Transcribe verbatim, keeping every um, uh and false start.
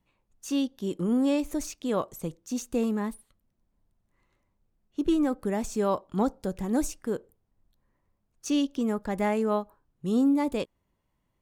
地域運営組織を設置しています。日々の暮らしをもっと楽しく、地域の課題をみんなで